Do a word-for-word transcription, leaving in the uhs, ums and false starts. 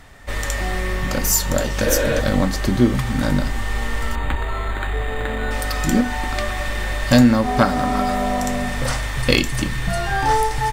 That's right, that's what I wanted to do. No, no. Yep. And now Panama. eighty.